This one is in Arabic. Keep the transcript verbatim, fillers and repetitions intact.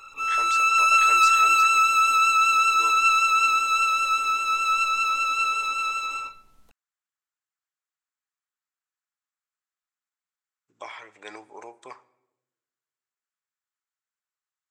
خمسة أربعة خمسة خمسة جو. بحر في جنوب أوروبا.